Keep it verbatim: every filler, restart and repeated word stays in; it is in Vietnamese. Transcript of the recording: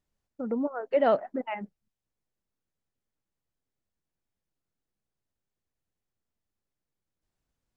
Ừ, đúng rồi, cái đợt em làm.